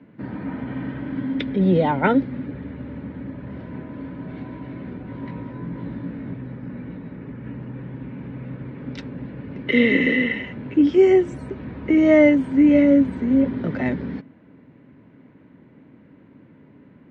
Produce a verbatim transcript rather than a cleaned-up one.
Yeah. Yes, yes, yes, yes. Okay.